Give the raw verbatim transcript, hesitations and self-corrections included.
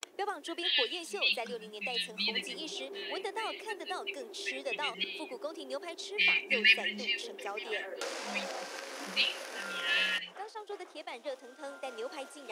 标榜周边火焰秀，在六零年代曾红极一时，闻得到、看得到，更吃得到。复古宫廷牛排吃法又再度成焦点。刚上桌的铁板热腾腾，但牛排竟然